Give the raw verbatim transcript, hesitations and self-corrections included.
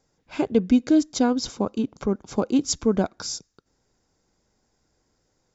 had the biggest jumps for it for its products